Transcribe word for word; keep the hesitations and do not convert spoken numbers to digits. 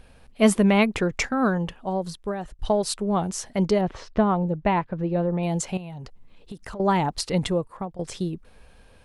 As the magter turned, Ulf's breath pulsed once, and death stung the back of the other man's hand. He collapsed into a crumpled heap.